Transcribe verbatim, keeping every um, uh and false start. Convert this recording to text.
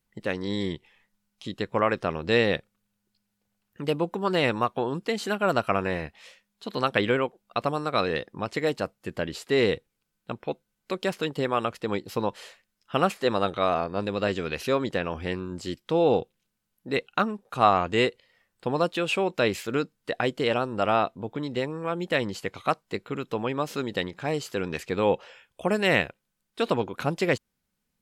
みたいに聞いてこられたので、で、僕もね、まあ、こう運転しながらだからね、ちょっとなんかいろいろ頭の中で間違えちゃってたりして、ポッドキャストにテーマはなくても、その、話すテーマなんか何でも大丈夫ですよ、みたいなお返事と、で、アンカーで友達を招待するって相手選んだら、僕に電話みたいにしてかかってくると思います、みたいに返してるんですけど、これね、ちょっと僕勘違い